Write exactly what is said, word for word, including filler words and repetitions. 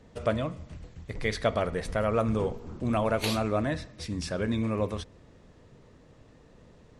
español es que es capaz de estar hablando una hora con un albanés sin saber ninguno de los dos